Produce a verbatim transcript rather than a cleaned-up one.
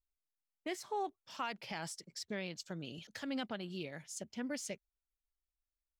This whole podcast experience for me, coming up on a year, September sixth,